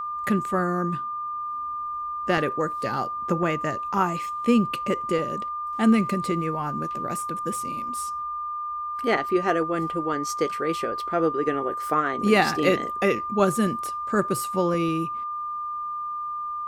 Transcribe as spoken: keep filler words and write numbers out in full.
confirm that it worked out the way that I think it did, and then continue on with the rest of the seams. Yeah, if you had a one-to-one stitch ratio, it's probably going to look fine when yeah, you steam it. Yeah, it wasn't purposefully